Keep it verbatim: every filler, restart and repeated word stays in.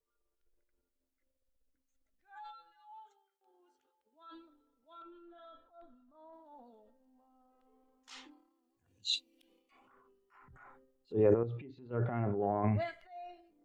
Girl knows one wonderful moment. So yeah, those pieces are kind of long.